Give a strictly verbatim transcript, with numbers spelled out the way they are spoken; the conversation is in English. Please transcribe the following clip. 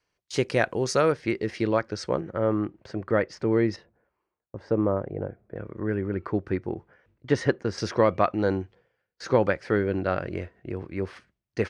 check out also if you if you like this one. Um, some great stories of some uh, you know really really cool people. Just hit the subscribe button and scroll back through, and uh, yeah, you'll you'll definitely